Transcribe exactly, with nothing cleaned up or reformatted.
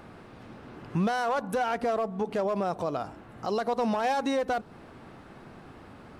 মা ওয়াদ্দাআকা রাব্বুকা ওয়া মা ক্বালা। আল্লাহ কত মায়া দিয়ে তার